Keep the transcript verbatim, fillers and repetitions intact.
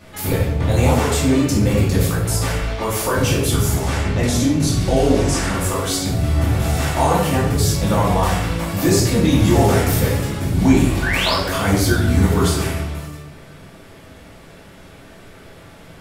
Okay, and the opportunity to make a difference, where friendships are formed and students always come first. On campus and online, this can be your right fit. We are Kaiser University.